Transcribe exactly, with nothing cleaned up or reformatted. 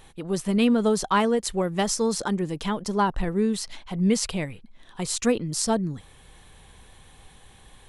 It was the name of those islets where vessels under the Count de la Pérouse had miscarried. I straightened suddenly.